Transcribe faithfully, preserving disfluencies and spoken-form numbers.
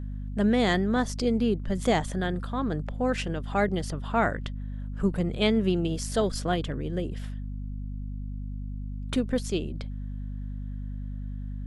The man must indeed possess an uncommon portion of hardness of heart, who can envy me so slight a relief. To proceed.